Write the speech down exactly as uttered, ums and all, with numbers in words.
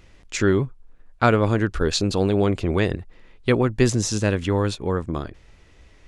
True, out of a hundred persons, only one can win. Yet what business is that of yours or of mine?